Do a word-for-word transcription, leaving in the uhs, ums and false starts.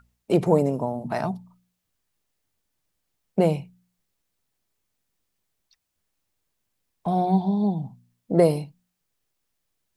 보이는 건가요? 네. 어, 네.